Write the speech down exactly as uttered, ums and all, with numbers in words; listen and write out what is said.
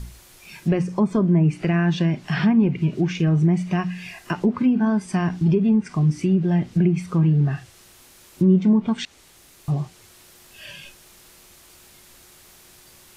Bez osobnej stráže hanebne ušiel z mesta a ukrýval sa v dedinskom sídle blízko Ríma. Nič mu to však nebolo.